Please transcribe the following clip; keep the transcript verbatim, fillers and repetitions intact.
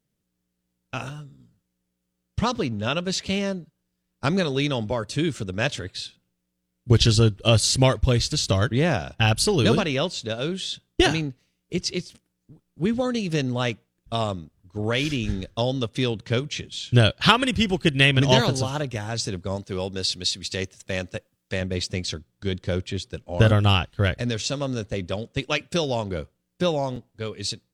Um, probably none of us can. I'm going to lean on Bartoo for the metrics. Which is a, a smart place to start. Yeah. Absolutely. Nobody else knows. Yeah. I mean, it's it's we weren't even like um, grading on the field coaches. No. How many people could name an I mean, offensive? There are a lot of guys that have gone through Ole Miss and Mississippi State that the fan, th- fan base thinks are good coaches that aren't. That are not, correct. And there's some of them that they don't think. Like Phil Longo. Phil Longo isn't